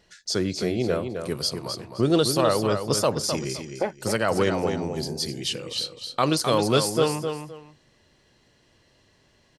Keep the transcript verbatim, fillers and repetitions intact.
So you can, you know, give us some money. We're gonna start with let's start with T V because I got way more movies and T V shows. I'm just gonna list them.